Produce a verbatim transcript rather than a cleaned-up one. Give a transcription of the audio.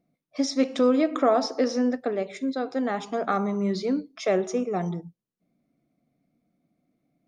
His Victoria Cross is in the collections of the National Army Museum, Chelsea, London.